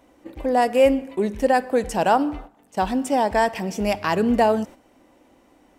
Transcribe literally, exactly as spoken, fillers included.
콜라겐 울트라쿨처럼 저 한채아가 당신의 아름다운